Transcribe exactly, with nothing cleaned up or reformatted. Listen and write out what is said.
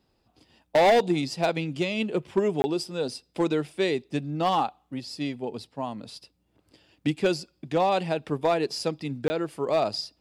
All these, having gained approval, listen to this, for their faith, did not receive what was promised, because God had provided something better for us,